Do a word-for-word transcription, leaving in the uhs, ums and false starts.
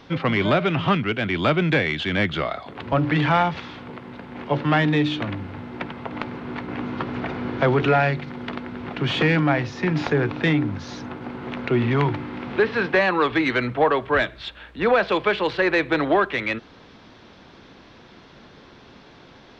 from eleven hundred eleven days in exile. On behalf of my nation, I would like to share my sincere thanks to you. This is Dan Raviv in Port-au-Prince. U S officials say they've been working in